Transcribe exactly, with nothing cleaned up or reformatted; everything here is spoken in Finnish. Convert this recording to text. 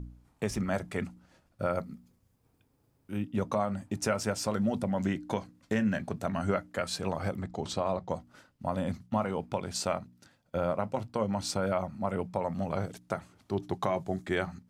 esimerkin, joka on, itse asiassa oli muutama viikko ennen kuin tämä hyökkäys silloin helmikuussa alkoi. Mä olin Mariupolissa raportoimassa ja Mariupol on mulle erittäin tuttu kaupunki ja